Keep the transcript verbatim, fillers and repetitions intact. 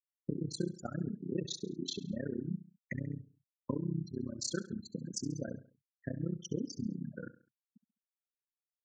There was a time in which that we should marry, and owing to my circumstances, I had no choice in the matter.